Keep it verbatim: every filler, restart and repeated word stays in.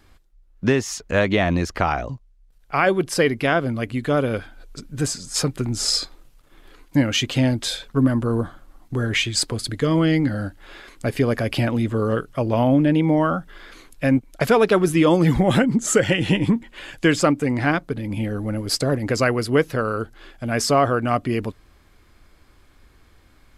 This, again, is Kyle. I would say to Gavin, like, you gotta, this is something's, you know, she can't remember where she's supposed to be going, or I feel like I can't leave her alone anymore. And I felt like I was the only one saying there's something happening here when it was starting, because I was with her and I saw her not be able